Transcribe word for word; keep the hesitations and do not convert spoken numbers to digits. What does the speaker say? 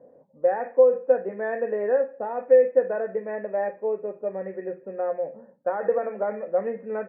వ్యాకోచిత demand లేదా సాపేక్ష ధర డిమాండ్ వ్యాకోచోత్సవం అని పిలుస్తున్నాము. థర్డ్ మనం గమనించిన